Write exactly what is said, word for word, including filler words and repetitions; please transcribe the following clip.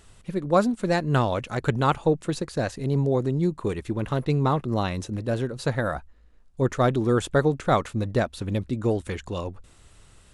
If it wasn't for that knowledge, I could not hope for success any more than you could if you went hunting mountain lions in the desert of Sahara, or tried to lure speckled trout from the depths of an empty goldfish globe.